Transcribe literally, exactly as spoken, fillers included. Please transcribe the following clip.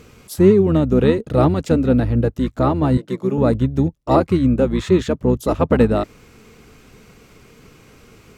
ಸೇಉಣ ದೊರೆ ರಾಮಚಂದ್ರನ ಹೆಂಡತಿ ಕಾಮಾಯಿಗೆ ಗುರುವಾಗಿದ್ದು ಆಕೆಯಿಂದ ವಿಶೇಷ ಪ್ರೋತ್ಸಾಹ ಪಡೆದ.